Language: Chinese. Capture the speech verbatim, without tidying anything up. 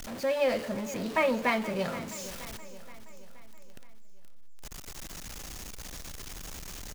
专业的可能是一半一半这个样子。